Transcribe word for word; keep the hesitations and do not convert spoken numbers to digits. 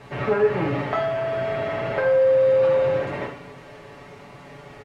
Closing.